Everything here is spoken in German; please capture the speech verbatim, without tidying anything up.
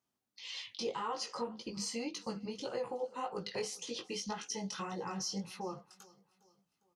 Die Art kommt in Süd- und Mitteleuropa und östlich bis nach Zentralasien vor.